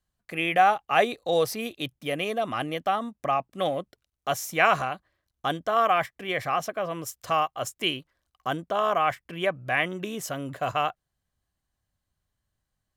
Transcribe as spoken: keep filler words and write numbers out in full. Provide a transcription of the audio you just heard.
क्रीडा I O C इत्यनेन मान्यतां प्राप्नोत् अस्याः अन्ताराष्ट्रियशासकसंस्था अस्ति अन्ताराष्ट्रियब्याण्डीसङ्घः।